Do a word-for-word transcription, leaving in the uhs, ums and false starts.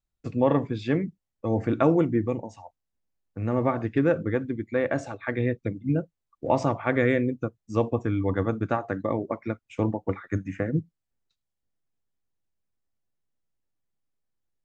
تتمرن في الجيم، هو في الاول بيبان اصعب، انما بعد كده بجد بتلاقي اسهل حاجه هي التمرينه، واصعب حاجه هي ان انت تظبط الوجبات بتاعتك بقى، واكلك وشربك والحاجات دي، فاهم؟